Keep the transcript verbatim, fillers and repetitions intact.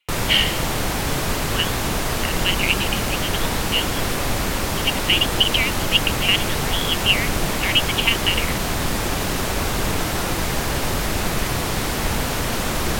Well, I was wondering if you've seen an old Jones. With exciting features to make compatibility easier, starting to chat better.